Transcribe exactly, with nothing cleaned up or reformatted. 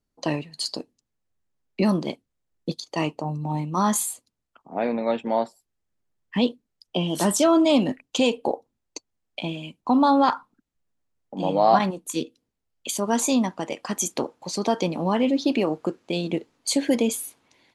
お便りをちょっと読んでいきたいと思います。はい、お願いします。はい、えーラジオネームけいこ、えーこんばんは。こんばんえー毎は。日忙しい中で家事と子育てに追われる日々を送っている主婦です。